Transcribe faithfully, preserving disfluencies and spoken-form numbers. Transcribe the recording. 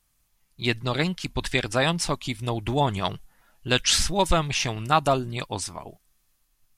"Jednoręki potwierdzająco kiwnął dłonią, lecz słowem się nadal nie ozwał."